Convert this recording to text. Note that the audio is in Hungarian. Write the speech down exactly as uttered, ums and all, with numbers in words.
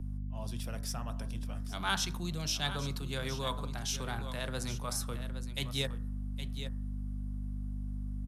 az ügyfelek számát tekintve. A másik újdonság, a másik amit ugye a jogalkotás során tervezünk, az, hogy egy